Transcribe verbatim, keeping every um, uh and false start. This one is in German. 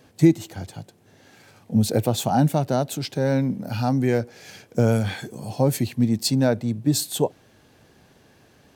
Tätigkeit hat. Um es etwas vereinfacht darzustellen, haben wir äh, häufig Mediziner, die bis zur